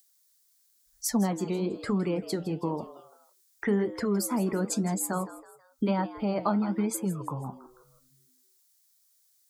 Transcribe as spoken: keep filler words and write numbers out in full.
송아지를 둘에 쪼개고 그 두 사이로 지나서 내 앞에 언약을 세우고